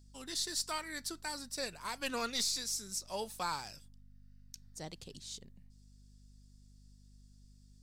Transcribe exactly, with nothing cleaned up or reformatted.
Oh, this shit started in two thousand ten. I've been on this shit since oh five. Dedication.